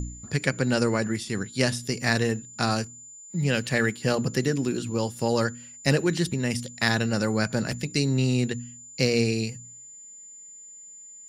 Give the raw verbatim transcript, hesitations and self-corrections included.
pick up another wide receiver. Yes, they added, uh, you know, Tyreek Hill, but they did lose Will Fuller, and it would just be nice to add another weapon. I think they need a